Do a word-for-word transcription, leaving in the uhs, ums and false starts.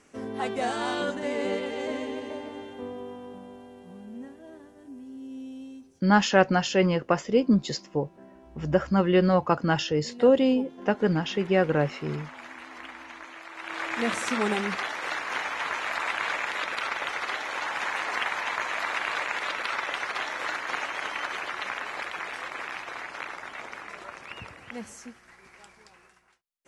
Наше отношение к посредничеству вдохновлено как нашей историей, так и нашей географией. Merci, mon ami. Merci.